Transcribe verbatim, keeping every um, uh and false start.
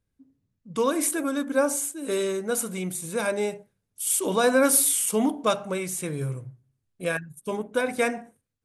Dolayısıyla böyle biraz e, nasıl diyeyim size, hani s- olaylara somut bakmayı seviyorum. Yani somut derken